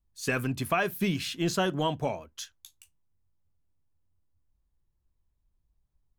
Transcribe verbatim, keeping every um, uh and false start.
seventy-five fish inside one pot.